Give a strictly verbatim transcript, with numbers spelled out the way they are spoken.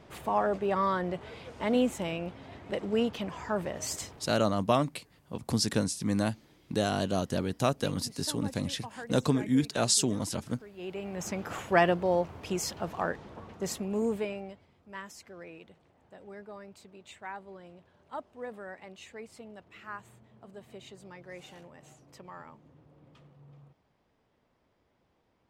far beyond anything that we can harvest. Så är en bank av konsekvenser till mina det är er att jag blir tatt, jag måste sitta i zon i fängelse. När jag kommer ut är jag zon av straffen. Creating this incredible piece of art, this moving masquerade that we're going to be traveling upriver and tracing the path of the fish's migration with tomorrow.